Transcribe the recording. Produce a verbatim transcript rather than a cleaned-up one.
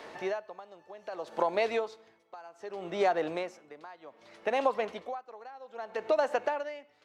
tomando en cuenta los promedios para hacer un día del mes de mayo. Tenemos veinticuatro grados durante toda esta tarde.